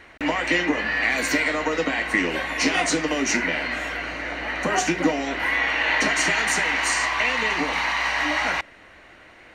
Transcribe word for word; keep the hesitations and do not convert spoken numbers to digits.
Mark Ingram has taken over the backfield. Johnson, the motion man. First and goal. Touchdown Saints and Ingram.